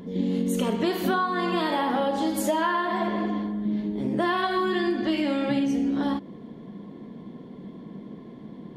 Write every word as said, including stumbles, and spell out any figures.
Sky falling and I hold you tight, and that wouldn't be a reason why.